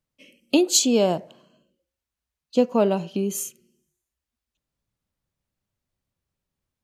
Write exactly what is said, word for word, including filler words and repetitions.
این چیه؟ یه کلاهگیس.